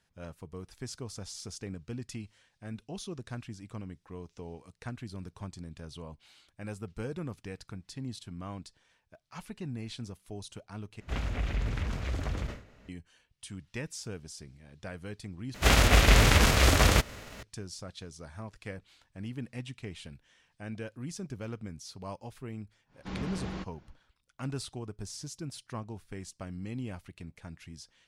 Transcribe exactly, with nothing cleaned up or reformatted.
uh, for both fiscal sustainability and also the country's economic growth, or countries on the continent as well. And as the burden of debt continues to mount, African nations are forced to allocate to debt servicing, uh, diverting resources sectors such as uh, healthcare and even education. And uh, recent developments, while offering uh, glimmers of hope, underscore the persistent struggle faced by many African countries